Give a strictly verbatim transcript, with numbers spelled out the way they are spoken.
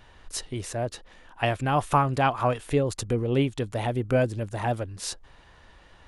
he said. "I have now found out how it feels to be relieved of the heavy burden of the heavens."